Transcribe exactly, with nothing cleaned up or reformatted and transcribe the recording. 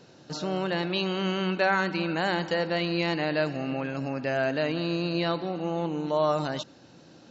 الرسول من بعد ما تبين لهم الهدى لن يضروا الله